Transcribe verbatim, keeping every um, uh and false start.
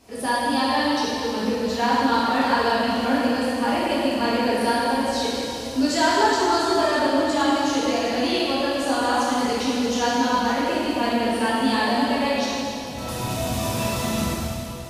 સાથે આગામી છે મધ્ય ગુજરાતમાં પણ આગામી ત્રણ દિવસ ભારેથી અતિ ભારે વરસાદ પડશે. ગુજરાતમાં ચોમાસું બરાબર ચાલ્યું છે ત્યારે ફરી એક વખત સૌરાષ્ટ્ર અને દક્ષિણ ગુજરાતમાં ભારેથી અતિ ભારે વરસાદની આગાહી કરાઈ છે.